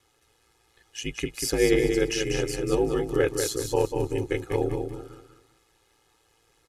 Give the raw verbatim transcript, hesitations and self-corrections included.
She keeps saying that she has no regrets about moving back home.